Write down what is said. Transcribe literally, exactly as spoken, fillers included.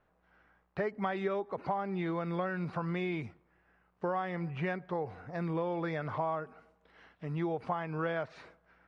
Take my yoke upon you and learn from me, for I am gentle and lowly in heart, and you will find rest